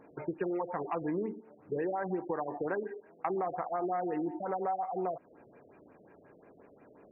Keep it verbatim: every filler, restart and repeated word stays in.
cikin watan azumi da yahe kurakurai Allah ta'ala ya yi falala Allah